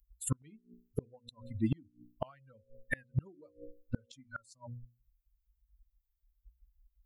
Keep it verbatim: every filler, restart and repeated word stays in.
For me, the one talking to you, I know and know well that she has some